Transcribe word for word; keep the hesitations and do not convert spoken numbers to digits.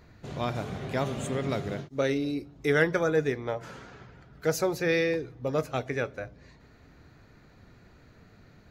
वाह क्या खूबसूरत लग रहा है भाई। इवेंट वाले दिन ना कसम से बंदा थक जाता है।